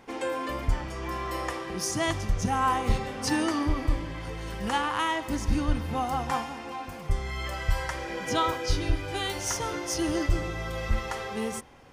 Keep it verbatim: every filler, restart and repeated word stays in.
You said to die too. Life is beautiful. Don't you think so too? This